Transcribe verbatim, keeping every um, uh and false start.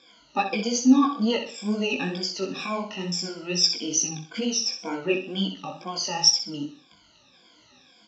But it is not yet fully understood how cancer risk is increased by red meat or processed meat.